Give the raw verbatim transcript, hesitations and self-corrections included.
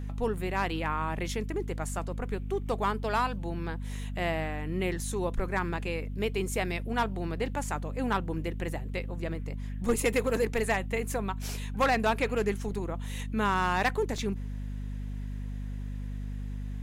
Polverari ha recentemente passato proprio tutto quanto l'album eh, nel suo programma, che mette insieme un album del passato e un album del presente. Ovviamente voi siete quello del presente, insomma, volendo anche quello del futuro, ma raccontaci un